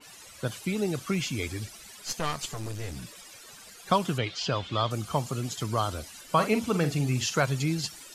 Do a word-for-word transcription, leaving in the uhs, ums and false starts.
that feeling appreciated starts from within. Cultivate self-love and confidence to Radha. By implementing these strategies,